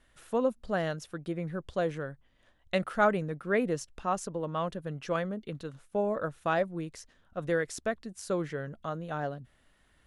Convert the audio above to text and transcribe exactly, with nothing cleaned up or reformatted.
full of plans for giving her pleasure, and crowding the greatest possible amount of enjoyment into the four or five weeks of their expected sojourn on the island.